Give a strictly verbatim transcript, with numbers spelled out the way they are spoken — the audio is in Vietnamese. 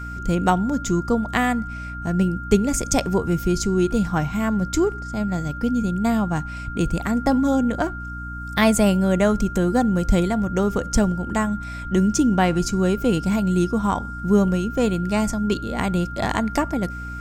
thấy bóng một chú công an và mình tính là sẽ chạy vội về phía chú ý để hỏi han một chút xem là giải quyết như thế nào và để thấy an tâm hơn nữa. Ai dè ngờ đâu thì tới gần mới thấy là một đôi vợ chồng cũng đang đứng trình bày với chú ấy về cái hành lý của họ vừa mới về đến ga xong bị ai đấy ăn cắp hay là